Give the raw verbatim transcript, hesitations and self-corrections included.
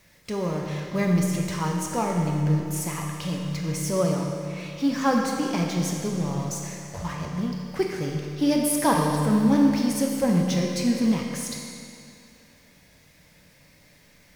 Door where Mister Todd's gardening boots sat caked to his soil. He hugged the edges of the walls. Quietly, quickly, he had scuttled from one piece of furniture to the next.